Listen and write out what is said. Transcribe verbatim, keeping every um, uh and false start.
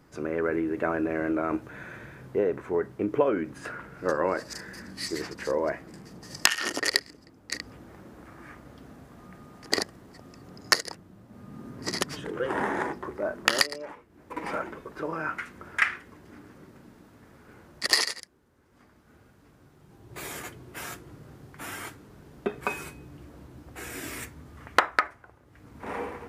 Some air ready to go in there and um, yeah, before it implodes. Alright, give this a try. Actually, put that there. So put the tyre.